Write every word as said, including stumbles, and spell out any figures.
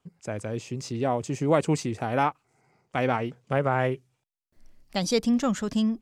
仔仔寻奇要继续外出取材啦，拜拜拜拜。感谢听众收听，